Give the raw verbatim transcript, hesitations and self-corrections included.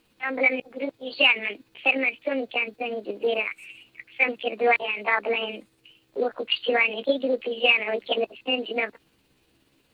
ئەمبڵە دروستی ژیان من فەرمانچۆنیان زەنگ زێرە قسەم کردووایان با بڵێن وەکو پشتیوانەکەی گروپی ژیانەوەی کە لە سنجمە